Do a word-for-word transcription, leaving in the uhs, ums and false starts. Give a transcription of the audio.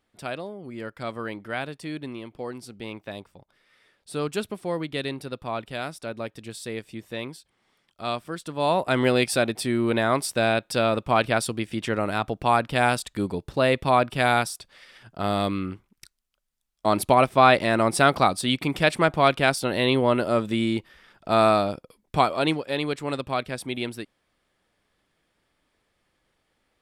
title, we are covering gratitude and the importance of being thankful. So just before we get into the podcast, I'd like to just say a few things. Uh, first of all, I'm really excited to announce that uh, the podcast will be featured on Apple Podcast, Google Play Podcast, um, on Spotify, and on SoundCloud. So you can catch my podcast on any one of the uh, po- any any which one of the podcast mediums that